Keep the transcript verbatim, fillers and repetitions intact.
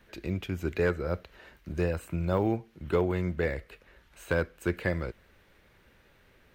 into the desert, there's no going back, said the camel.